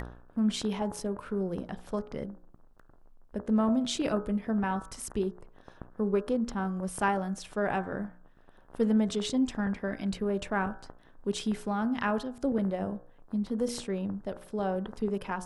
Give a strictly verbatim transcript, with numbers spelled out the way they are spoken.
whom she had so cruelly afflicted. But the moment she opened her mouth to speak, her wicked tongue was silenced forever, for the magician turned her into a trout, which he flung out of the window into the stream that flowed through the castle